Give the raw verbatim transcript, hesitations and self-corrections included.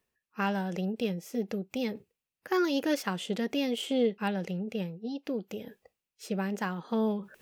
花了 零点四度电，看了一个小时的电视，花了 零点一度电。洗完澡后，